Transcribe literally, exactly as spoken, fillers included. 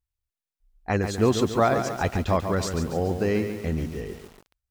And it's no surprise, I can talk wrestling all day, any day.